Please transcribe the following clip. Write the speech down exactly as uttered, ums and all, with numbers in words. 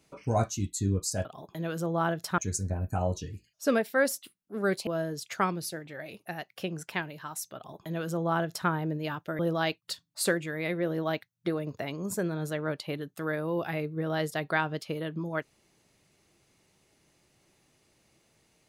brought you to obstetrics? And it was a lot of time and gynecology. So my first routine was trauma surgery at Kings County Hospital. And it was a lot of time in the operating room. I really liked surgery. I really liked doing things. And then as I rotated through, I realized I gravitated more